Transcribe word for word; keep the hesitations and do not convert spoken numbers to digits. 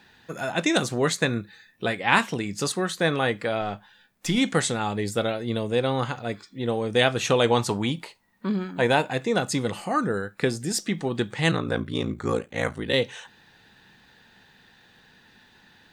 I think that's worse than like athletes. That's worse than like uh, T V personalities that are, you know, they don't ha- like, you know, if they have the show like once a week, mm-hmm. like that. I think that's even harder because these people depend on them being good every day.